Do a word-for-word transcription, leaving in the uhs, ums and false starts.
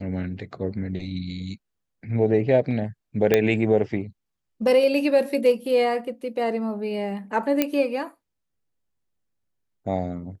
Romantic comedy, वो देखी आपने बरेली की बर्फी? बरेली की बर्फी देखी है यार, कितनी प्यारी मूवी है। आपने देखी है क्या? हाँ,